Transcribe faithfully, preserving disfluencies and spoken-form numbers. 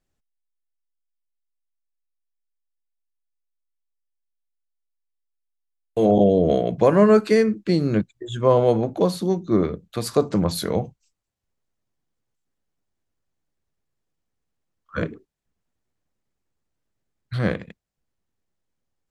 おー、バナナ検品の掲示板は僕はすごく助かってますよ。はい。はい。